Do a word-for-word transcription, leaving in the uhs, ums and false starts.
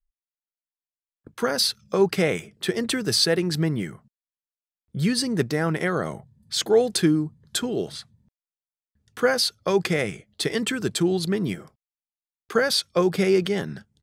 Press OK to enter the Settings menu. Using the down arrow, scroll to Tools. Press OK to enter the Tools menu. Press OK again